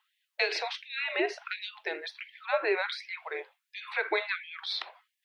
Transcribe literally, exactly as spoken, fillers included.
Els seus poemes adopten l'estructura de vers lliure, d'un freqüent llavors.